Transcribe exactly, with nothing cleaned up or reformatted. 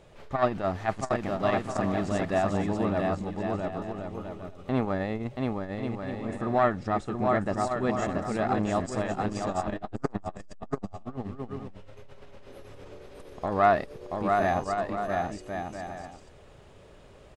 Probably the half a second delay for some reason, dazzle, whatever, whatever, whatever. Anyway, anyway, anyway, wait for the water to drop so we can grab that switch and put it on the outside of the side. Alright, alright, alright, fast, fast, fast.